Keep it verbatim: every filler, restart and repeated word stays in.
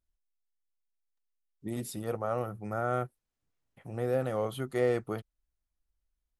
Sí, sí, hermano, es una, es una idea de negocio que pues